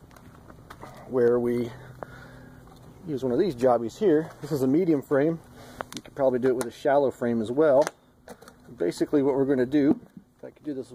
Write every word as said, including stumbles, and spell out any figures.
where we use one of these jobbies here. This is a medium frame. You could probably do it with a shallow frame as well. Basically what we're going to do, if I could do this